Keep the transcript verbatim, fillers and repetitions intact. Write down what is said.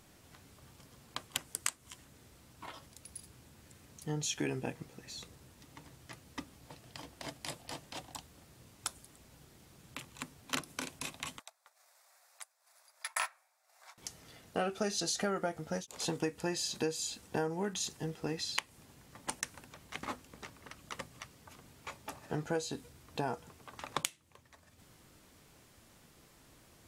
and screw them back in place. Now to place this cover back in place, simply place this downwards in place and press it down.